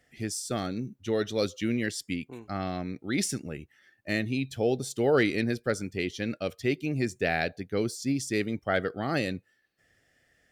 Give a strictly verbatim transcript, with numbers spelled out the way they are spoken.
his son, George Loves Junior, speak mm. um, recently. And he told a story in his presentation of taking his dad to go see Saving Private Ryan.